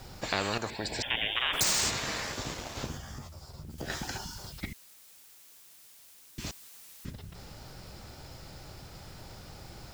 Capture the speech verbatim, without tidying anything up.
¿A dónde fuiste?